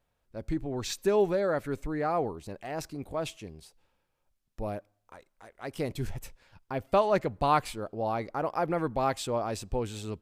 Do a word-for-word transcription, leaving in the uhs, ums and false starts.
that people were still there after three hours and asking questions. But I, I, I can't do that. I felt like a boxer. Well, I, I don't, I've never boxed, so I suppose this is a